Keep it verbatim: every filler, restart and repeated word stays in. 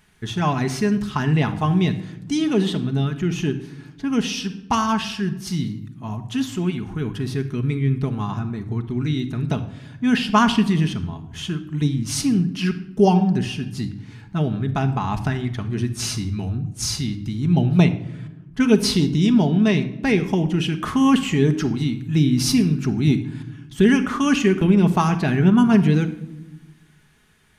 也是要来先谈两方面。第一个是什么呢？就是这个十八世纪啊，之所以会有这些革命运动啊，还有美国独立等等，因为十八世纪是什么？是理性之光的世纪。那我们一般把它翻译成就是启蒙、启迪蒙昧。这个启迪蒙昧背后就是科学主义、理性主义。随着科学革命的发展，人们慢慢觉得